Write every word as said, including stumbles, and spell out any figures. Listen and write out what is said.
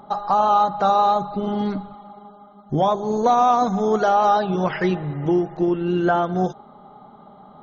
آتاكم والله لا يحب كل مختال